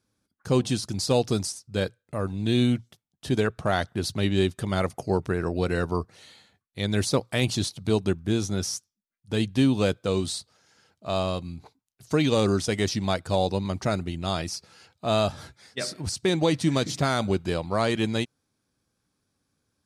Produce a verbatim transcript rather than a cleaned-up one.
coaches, consultants that are new to their practice, maybe they've come out of corporate or whatever, and they're so anxious to build their business, they do let those um, freeloaders, I guess you might call them, I'm trying to be nice, uh, yep. spend way too much time with them, right? And they